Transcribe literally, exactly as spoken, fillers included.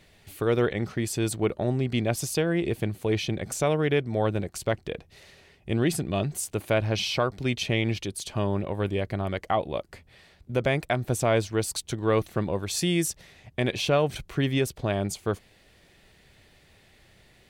Further increases would only be necessary if inflation accelerated more than expected. In recent months, the Fed has sharply changed its tone over the economic outlook. The bank emphasized risks to growth from overseas, and it shelved previous plans for